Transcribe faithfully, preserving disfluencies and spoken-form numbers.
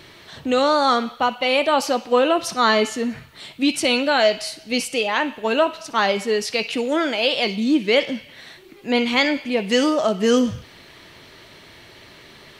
Noget om Barbados og bryllupsrejse. Vi tænker, at hvis det er en bryllupsrejse, skal kjolen af alligevel. Men han bliver ved og ved.